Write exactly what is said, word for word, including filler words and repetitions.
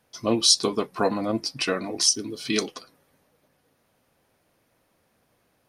Most of the prominent journals in the field.